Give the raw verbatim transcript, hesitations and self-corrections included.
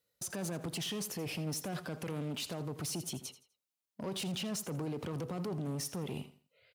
рассказы о путешествиях и местах, которые он мечтал бы посетить. Очень часто были правдоподобные истории.